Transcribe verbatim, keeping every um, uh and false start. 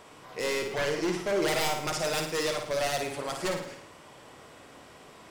Eh, pues listo, y ahora más adelante ya nos podrá dar información.